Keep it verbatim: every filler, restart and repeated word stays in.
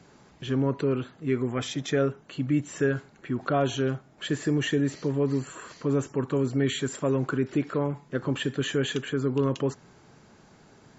że Motor, jego właściciel, kibice, piłkarze, wszyscy musieli z powodów pozasportowych zmierzyć się z falą krytyką, jaką przetoczyła się przez ogólnopolską